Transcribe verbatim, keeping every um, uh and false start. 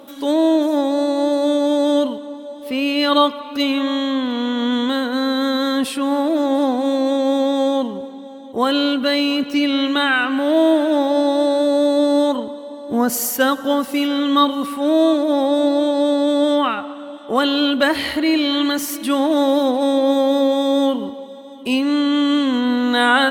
طور في رق منشور والبيت المعمور والسقف المرفوع والبحر المسجور إن